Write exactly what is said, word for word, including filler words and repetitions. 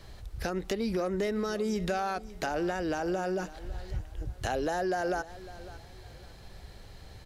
Camtrigo de marida, ta la la la la, ta la la la.